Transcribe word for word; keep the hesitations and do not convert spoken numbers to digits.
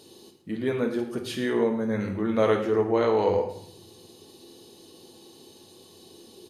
Елена Жылкычиева менен Гүлнара Жоробаева.